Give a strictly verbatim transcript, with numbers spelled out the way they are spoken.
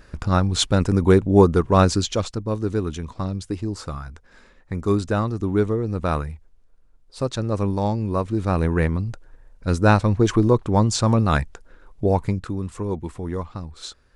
Time was spent in the great wood that rises just above the village and climbs the hillside, and goes down to the river in the valley. Such another long, lovely valley, Raymond, as that on which we looked one summer night, walking to and fro before your house.